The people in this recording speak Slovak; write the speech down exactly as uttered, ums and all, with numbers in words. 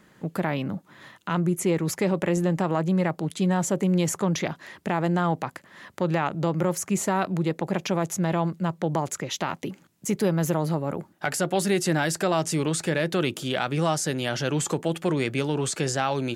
Ukrajinu. Ambície ruského prezidenta Vladimíra Putina sa tým neskončia. Práve naopak. Podľa Dombrovskisa bude pokračovať smerom na pobaltské štáty. Citujeme z rozhovoru. Ak sa pozriete na eskaláciu ruskej retoriky a vyhlásenia, že Rusko podporuje bieloruské záujmy,